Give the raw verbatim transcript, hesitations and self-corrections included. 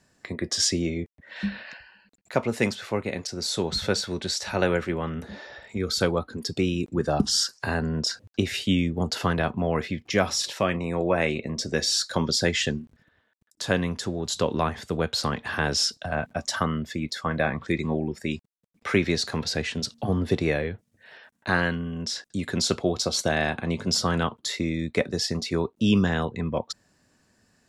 and good to see you. A couple of things before I get into the source. First of all, just hello everyone. You're so welcome to be with us. And if you want to find out more, if you're just finding your way into this conversation, turning towards .life, the website has uh, a ton for you to find out, including all of the previous conversations on video. And you can support us there, and you can sign up to get this into your email inbox.